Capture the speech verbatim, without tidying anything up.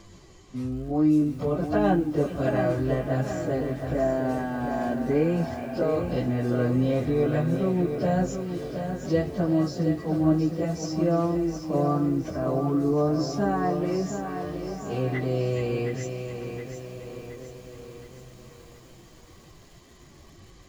muy importante para hablar acerca de esto en el balneario Las Grutas. Ya estamos en comunicación con Raúl González. Él es